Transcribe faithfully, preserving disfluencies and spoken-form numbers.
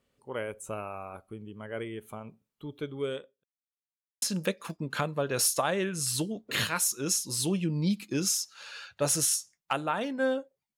sicurezza, quindi magari fanno tutte e due weggucken kann, weil der Style so krass ist, so unique ist, dass es alleine